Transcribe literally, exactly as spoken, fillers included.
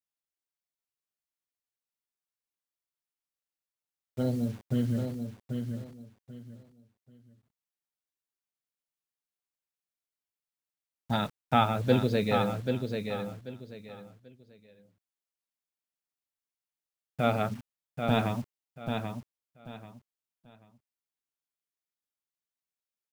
हुँ, हुँ। हुँ, हुँ। हुँ, हुँ। हुँ, हुँ। हुँ, हुँ। हुँ, हुँ। हाँ। हाँ, हाँ, बिल्कुल सही कह हाँ, रहे हो। हाँ, बिल्कुल सही कह रहे हो। बिल्कुल सही कह रहे हो। बिल्कुल सही कह रहे हो। हाँ, हाँ। हाँ, हाँ। हाँ, हाँ। हाँ, हाँ। हाँ, हाँ।